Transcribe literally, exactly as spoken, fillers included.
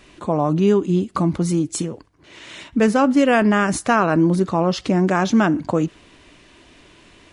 ekologiju i kompoziciju. Bez obzira na stalan muzikološki angažman koji